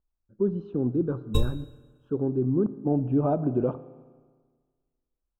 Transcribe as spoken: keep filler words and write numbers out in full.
La position d'Ebersberg seront des monuments durables de leur